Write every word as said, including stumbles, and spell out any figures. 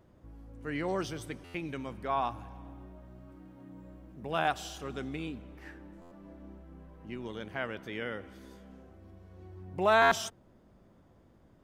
For yours is the kingdom of God. Blessed are the meek. You will inherit the earth. Blessed